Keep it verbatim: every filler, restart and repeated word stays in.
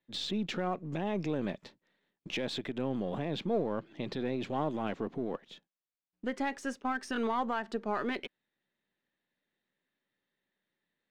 sea trout bag limit. Jessica Domel has more in today's Wildlife Report. The Texas Parks and Wildlife Department